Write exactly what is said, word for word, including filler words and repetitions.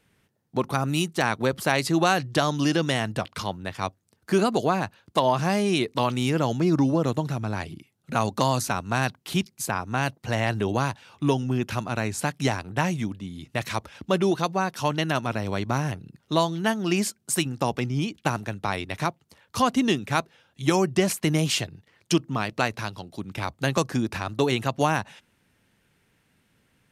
บทความนี้จากเว็บไซต์ชื่อว่า ดัม ลิตเติ้ลแมน ดอท คอม นะครับคือเขาบอกว่าต่อให้ตอนนี้เราไม่รู้ว่าเราต้องทำอะไรเราก็สามารถคิดสามารถแพลนหรือว่าลงมือทำอะไรสักอย่างได้อยู่ดีนะครับมาดูครับว่าเขาแนะนำอะไรไว้บ้างลองนั่งลิสต์สิ่งต่อไปนี้ตามกันไปนะครับข้อที่หนึ่งครับ your destination จุดหมายปลายทางของคุณครับนั่นก็คือถามตัวเองครับว่า